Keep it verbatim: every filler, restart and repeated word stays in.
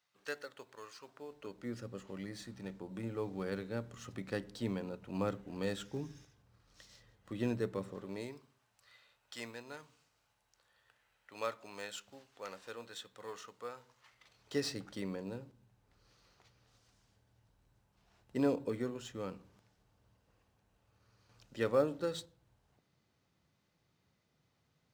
Τέταρτο πρόσωπο, το οποίο θα απασχολήσει την εκπομπή λόγου έργα προσωπικά κείμενα του Μάρκου Μέσκου, που γίνεται από αφορμή κείμενα του Μάρκου Μέσκου που αναφέρονται σε πρόσωπα και σε κείμενα. Είναι ο, ο Γιώργος Ιωάννου. Διαβάζοντας